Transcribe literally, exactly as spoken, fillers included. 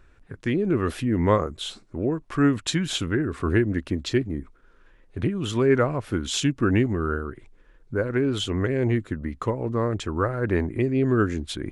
At the end of a few months, the war proved too severe for him to continue, and he was laid off as supernumerary, that is, a man who could be called on to ride in any emergency.